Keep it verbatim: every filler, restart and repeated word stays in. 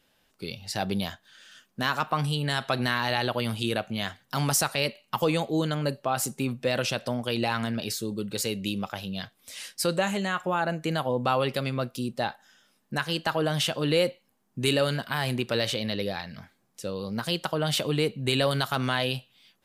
Okay, sabi niya, nakakapanghina pag naaalala ko yung hirap niya. Ang masakit, ako yung unang nag-positive pero siya tong kailangan maisugod kasi di makahinga. So dahil naka-quarantine ako, bawal kami magkita. Nakita ko lang siya ulit. Dilaw na, ah hindi pala siya inaligaan. No? So nakita ko lang siya ulit. Dilaw na kamay.